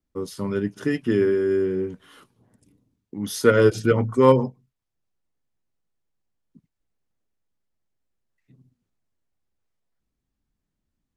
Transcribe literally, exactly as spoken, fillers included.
Heu, c'est en électrique et ou c'est c'est encore